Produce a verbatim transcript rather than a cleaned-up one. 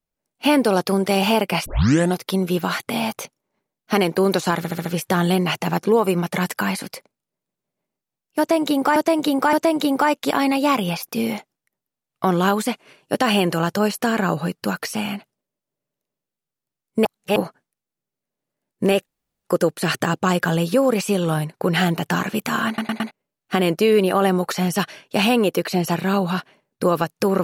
Hentola tuntee herkästi hienotkin vivahteet. Hänen tuntosarvistaan lennähtävät luovimmat ratkaisut. Jotenkin, jotenkin, jotenkin kaikki aina järjestyy, on lause, jota Hentola toistaa rauhoittuakseen. Nekku. Nekku tupsahtaa paikalle juuri silloin, kun häntä tarvitaan. Hänen tyyni olemuksensa ja hengityksensä rauha tuovat turvaa